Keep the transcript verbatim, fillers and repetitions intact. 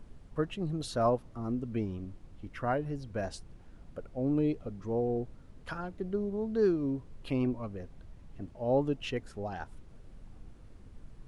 Perching himself on the beam, he tried his best, but only a droll cock-a-doodle-doo came of it, and all the chicks laughed.